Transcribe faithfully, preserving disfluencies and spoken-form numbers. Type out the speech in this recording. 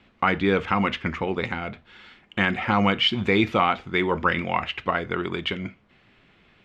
idea of how much control they had and how much they thought they were brainwashed by the religion.